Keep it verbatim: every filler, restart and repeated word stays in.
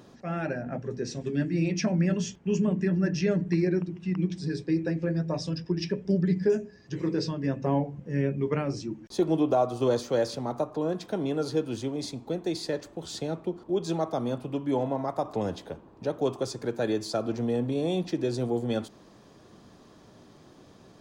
para a proteção do meio ambiente, ao menos nos mantemos na dianteira do que, no que diz respeito à implementação de política pública de proteção ambiental eh, no Brasil. Segundo dados do S O S Mata Atlântica, Minas reduziu em cinquenta e sete por cento o desmatamento do bioma Mata Atlântica, de acordo com a Secretaria de Estado de Meio Ambiente e Desenvolvimento